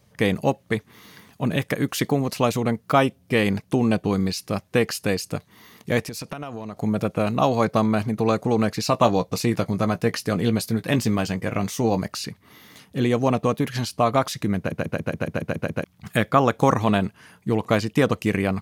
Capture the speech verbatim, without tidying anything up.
oikein oppi on ehkä yksi kummutuslaisuuden kaikkein tunnetuimmista teksteistä. Ja itse asiassa tänä vuonna, kun me tätä nauhoitamme, niin tulee kuluneeksi sata vuotta siitä, kun tämä teksti on ilmestynyt ensimmäisen kerran suomeksi. Eli jo vuonna tuhatyhdeksänsataakaksikymmentä Kalle Korhonen julkaisi tietokirjan